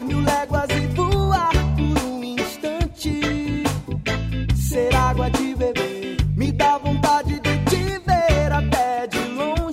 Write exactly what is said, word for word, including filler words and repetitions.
mil léguas e voar por um instante, ser água de beber, me dá vontade de te ver até de longe.